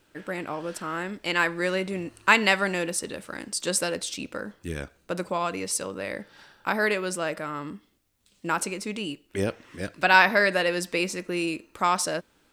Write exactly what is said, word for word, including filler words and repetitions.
brand all the time, and I really do. I never notice a difference, just that it's cheaper. Yeah. But the quality is still there. I heard it was like um, not to get too deep. Yep. Yep. But I heard that it was basically processed